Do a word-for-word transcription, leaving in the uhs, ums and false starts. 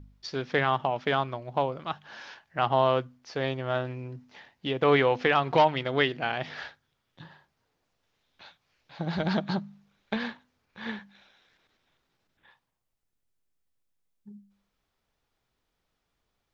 是非常好、非常浓厚的嘛，然后所以你们也都有非常光明的未来。